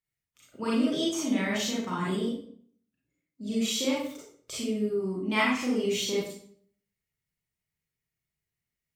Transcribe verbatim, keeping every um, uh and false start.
when you eat to nourish your body, you shift to, naturally you shift